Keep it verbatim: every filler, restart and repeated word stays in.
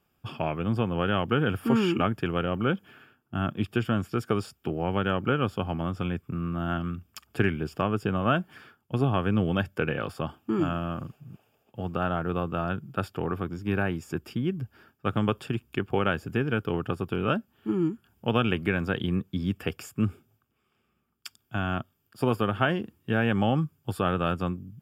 har vi noen sånne variabler, eller forslag mm. til variabler. Uh, ytterst venstre skal det stå variabler, og så har man en sånn liten uh, tryllestav ved siden av der, og så har vi noen etter det også. Mm. Uh, og der er det jo da, der, der står det faktisk reisetid, så da kan man bare trykke på reisetid rett over tastaturet der, mm. og da legger den seg inn i teksten. Uh, så da står det hei, jeg er hjemme om, og så er det da et sånn